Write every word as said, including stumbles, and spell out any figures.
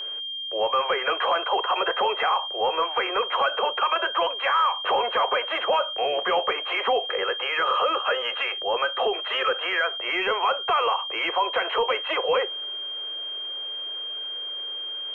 我们未能穿透他们的装甲，我们未能穿透他们的装甲，装甲被击穿，目标被击中，给了敌人狠狠一击，我们痛击了敌人，敌人完蛋了，敌方战车被击毁。